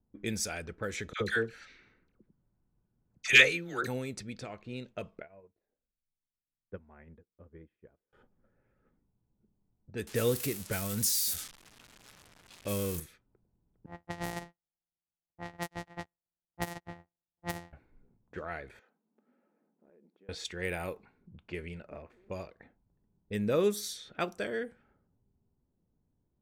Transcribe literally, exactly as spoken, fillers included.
inside the pressure cooker. Today we're going to be talking about the mind of a chef. The delicate balance of drive. Just straight out giving a fuck. And those out there